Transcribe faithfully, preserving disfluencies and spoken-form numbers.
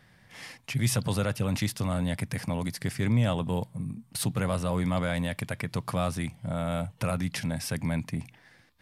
Či vy sa pozeráte len čisto na nejaké technologické firmy, alebo sú pre vás zaujímavé aj nejaké takéto kvázi uh, tradičné segmenty?